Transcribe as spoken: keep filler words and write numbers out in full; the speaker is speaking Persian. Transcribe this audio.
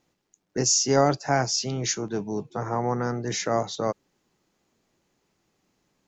بسیار تحسین شده بود و همانند شاهزاده